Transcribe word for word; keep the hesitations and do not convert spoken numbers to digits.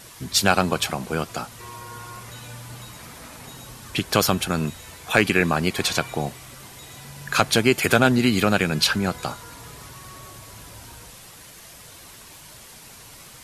지나간 것처럼 보였다. 빅터 삼촌은 활기를 많이 되찾았고 갑자기 대단한 일이 일어나려는 참이었다.